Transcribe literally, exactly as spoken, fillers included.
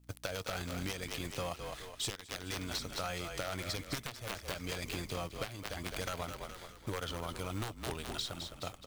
tai jotain mielenkiintoa Sörkän linnassa, tai, tai ainakin sen pitäisi herättää mielenkiintoa vähintäänkin Keravan nuorisovankilan Nappulinnassa, mutta